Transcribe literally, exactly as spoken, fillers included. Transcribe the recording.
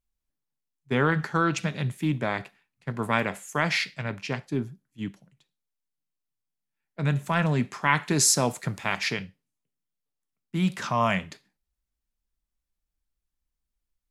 Their encouragement and feedback can provide a fresh and objective viewpoint. And then finally, practice self-compassion. Be kind.